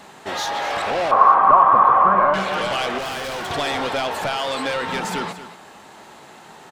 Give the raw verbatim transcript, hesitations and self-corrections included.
By Y O playing without fouling there against their